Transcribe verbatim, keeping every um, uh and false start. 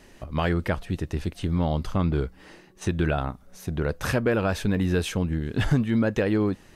Mario Kart huit est effectivement en train de... C'est de la, c'est de la très belle rationalisation du, du matériau.